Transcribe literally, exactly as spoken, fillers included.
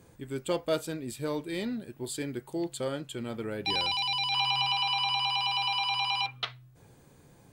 If the top button is held in, it will send a call tone to another radio.